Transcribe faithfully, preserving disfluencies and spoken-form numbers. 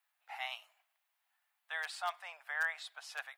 pain. There is something very specific